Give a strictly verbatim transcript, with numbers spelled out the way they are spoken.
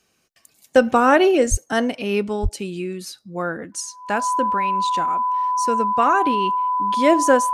The body is unable to use words. That's the brain's job. So the body gives us